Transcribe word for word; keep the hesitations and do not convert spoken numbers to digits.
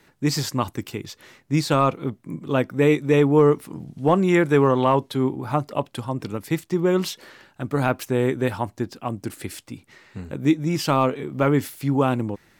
This is not the case. These are uh, like they, they were, one year they were allowed to hunt up to one hundred fifty whales, and perhaps they, they hunted under fifty. Mm. Uh, th- these are very few animals.